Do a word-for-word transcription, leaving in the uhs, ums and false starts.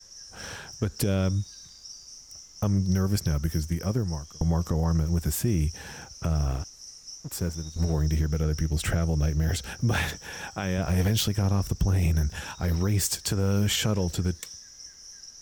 But um, I'm nervous now because the other Marco, Marco Arment with a C, uh, says that it's boring to hear about other people's travel nightmares. But I, uh, I eventually got off the plane and I raced to the shuttle to the